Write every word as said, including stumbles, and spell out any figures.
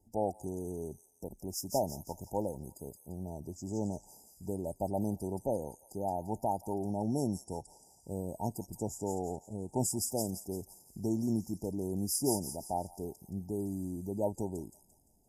poche perplessità, non poche polemiche, una decisione del Parlamento europeo che ha votato un aumento eh, anche piuttosto eh, consistente dei limiti per le emissioni da parte dei, degli autoveicoli.